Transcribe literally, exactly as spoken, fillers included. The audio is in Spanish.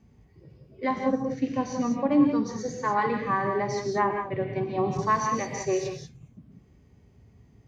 La fortificación por entonces estaba alejada de la ciudad, pero tenía un fácil acceso.